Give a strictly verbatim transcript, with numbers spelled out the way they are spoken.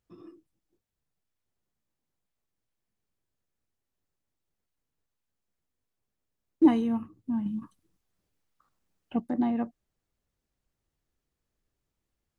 ايوه، ايوه. ربنا يا رب.